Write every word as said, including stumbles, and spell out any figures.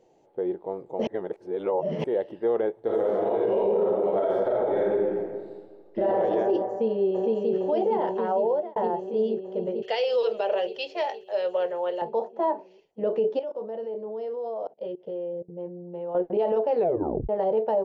pedir con, con que me lo que aquí te oré. Claro, sí, sí, sí, si fuera sí, ahora así, sí, que me caigo en Barranquilla, eh, bueno, o en la costa, lo que quiero comer de nuevo, eh, que me, me volvía loca, era la arepa de